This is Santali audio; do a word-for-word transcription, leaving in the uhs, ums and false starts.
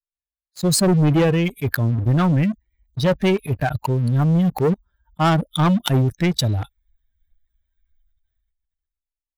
ᱥᱳᱥᱟᱞ ᱢᱤᱰᱤᱭᱟ ᱨᱮ ᱮᱠᱟᱣᱩᱱᱴ ᱵᱮᱱᱟᱣ ᱢᱮ ᱡᱟᱛᱮ ᱮᱴᱟᱜ ᱠᱚ ᱧᱟᱢ ᱢᱮᱭᱟ ᱠᱚ ᱟᱨ ᱟᱢ ᱟᱭᱩᱨ ᱛᱮ ᱪᱟᱞᱟᱜ ᱾